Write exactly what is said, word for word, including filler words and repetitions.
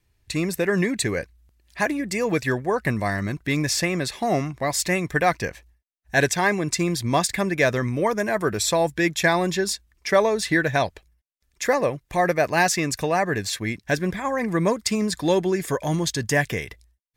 teams that are new to it? How do you deal with your work environment being the same as home while staying productive? At a time when teams must come together more than ever to solve big challenges, Trello's here to help. Trello, part of Atlassian's collaborative suite, has been powering remote teams globally for almost a decade.